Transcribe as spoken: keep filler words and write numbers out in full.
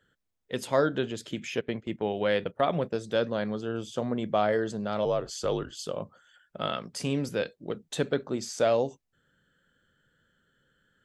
it's hard to just keep shipping people away. The problem with this deadline was there's so many buyers and not a lot of sellers. So um, teams that would typically sell